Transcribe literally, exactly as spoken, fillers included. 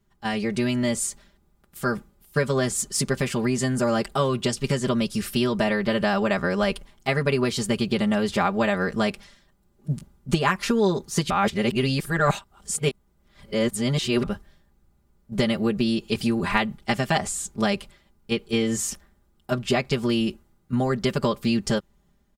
uh, you're doing this for frivolous, superficial reasons, or like, oh, just because it'll make you feel better, da da da, whatever. Like, everybody wishes they could get a nose job, whatever. Like, the actual situation that is initiated than it would be if you had F F S. Like, it is objectively more difficult for you to